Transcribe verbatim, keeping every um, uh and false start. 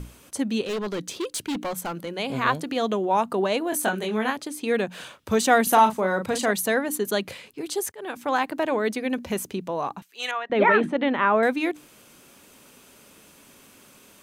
to be able to teach people something. They mm-hmm. have to be able to walk away with something. We're not just here to push our software or push our services. Like, you're just going to, for lack of better words, you're going to piss people off. You know, they yeah. wasted an hour of your